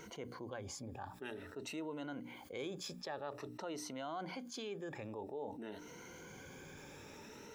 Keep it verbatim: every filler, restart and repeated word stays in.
이티에프가 있습니다. 네. 그 뒤에 보면은 H자가 붙어 있으면 해지드 된 거고 네.